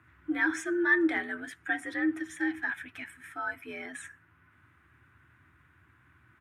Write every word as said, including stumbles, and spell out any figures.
Nelson Mandela was President of South Africa for five years.